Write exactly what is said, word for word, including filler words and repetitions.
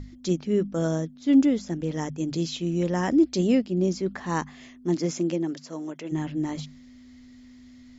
Jituba, Jundu Sambila, Dindishu Yula, and Jayuki Nizuka, Manjasinga number song or Narnash.